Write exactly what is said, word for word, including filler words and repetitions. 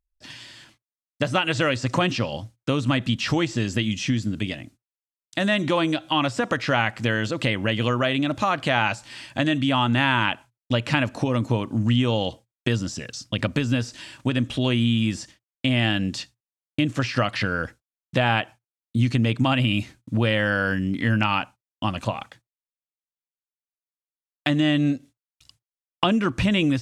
That's not necessarily sequential. Those might be choices that you choose in the beginning. And then going on a separate track, there's, okay, regular writing in a podcast. And then beyond that, like kind of quote unquote real businesses, like a business with employees and infrastructure that you can make money where you're not on the clock. And then underpinning this